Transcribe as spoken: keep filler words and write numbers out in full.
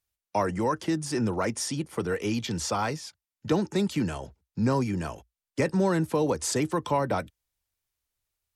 Are your kids in the right seat for their age and size? Don't think you know. Know you know. Get more info at safer car dot com.